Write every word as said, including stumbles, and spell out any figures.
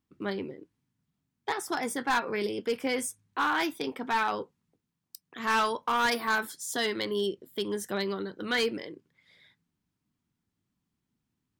moment. That's what it's about, really, because I think about how I have so many things going on at the moment.